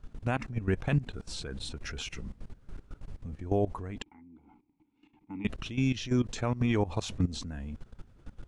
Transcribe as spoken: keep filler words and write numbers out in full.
That me repenteth, said Sir Tristram, of your great anger. An it please you, tell me your husband's name.